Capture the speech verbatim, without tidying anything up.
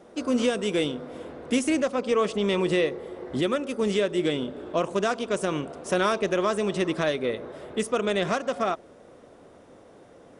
की कुंजियाँ दी गईं, तीसरी दफ़ा की रोशनी में मुझे यमन की कुंजियाँ दी गईं और खुदा की कसम सना के दरवाजे मुझे दिखाए गए। इस पर मैंने हर दफ़ा